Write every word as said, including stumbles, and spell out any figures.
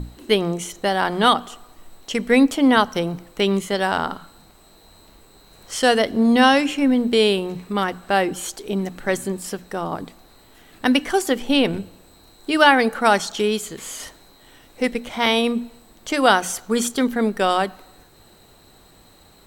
things that are not, to bring to nothing things that are, so that no human being might boast in the presence of God. And because of him, you are in Christ Jesus, who became to us wisdom from God,